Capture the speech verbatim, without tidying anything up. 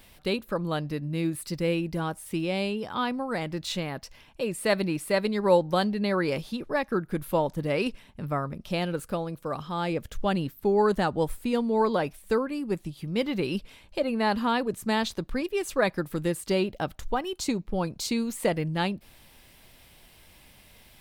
Update from London News Today dot C A, I'm Miranda Chant. A seventy-seven-year-old London area heat record could fall today. Environment Canada is calling for a high of twenty-four that will feel more like thirty with the humidity. Hitting that high would smash the previous record for this date of twenty-two point two set in nineteen